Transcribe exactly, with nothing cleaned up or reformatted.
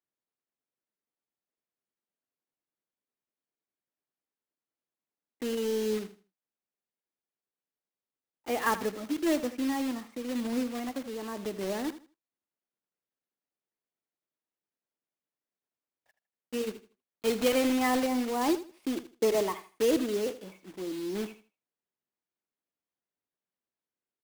Sí. Eh, a propósito de cocina, hay una serie muy buena que se llama The Bear. Sí, el Jeremy Allen White, sí, pero la serie es buenísima.